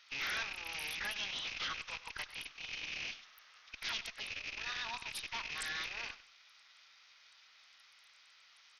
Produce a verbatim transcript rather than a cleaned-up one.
นั่งก็ยังเห็นทำตัวปกติดีใครจะไปรู้ล่ะว่าเขาคิดแบบนั้น